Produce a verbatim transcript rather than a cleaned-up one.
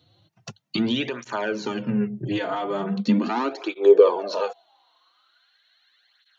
In jedem Fall sollten wir aber dem Rat gegenüber unserer